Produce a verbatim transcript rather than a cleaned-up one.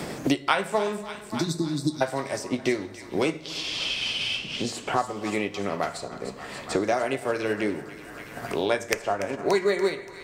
The iPhone, this is the iPhone S E two, which is probably you need to know about something. So without any further ado, let's get started. Wait, wait, wait.